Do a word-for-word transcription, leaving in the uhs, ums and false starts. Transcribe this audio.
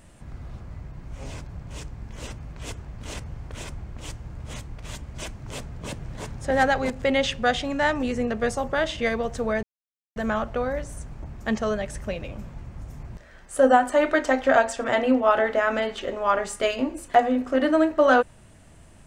So now that we've finished brushing them using the bristle brush, you're able to wear them outdoors until the next cleaning. So that's how you protect your Uggs from any water damage and water stains. I've included the link below